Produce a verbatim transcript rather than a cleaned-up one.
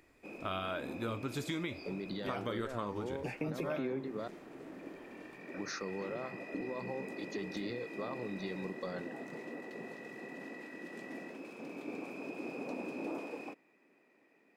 Uh, no, but just you and me. Talk about your trial budget. Gushobora kubaho icyo gihe bahungiye mu Rwanda.